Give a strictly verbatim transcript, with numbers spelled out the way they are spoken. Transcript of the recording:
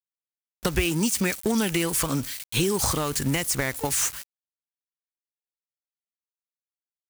Dan ben je niet meer onderdeel van een heel groot netwerk of